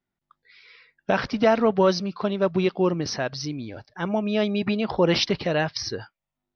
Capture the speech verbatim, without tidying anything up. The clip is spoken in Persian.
وقتی در را باز میکنی و بوی قرمه سبزی میاد، اما میای میبینی خورشت کرفسه.